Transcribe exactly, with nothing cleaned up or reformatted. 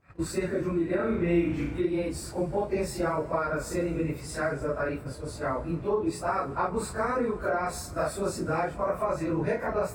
os cerca de um milhão e meio de clientes com potencial para serem beneficiários da tarifa social em todo o estado, a buscarem o C R A S da sua cidade para fazer o recadastramento